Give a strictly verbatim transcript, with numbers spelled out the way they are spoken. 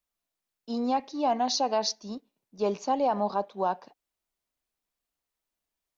Iñaki Anasagasti jeltzale amorratuak.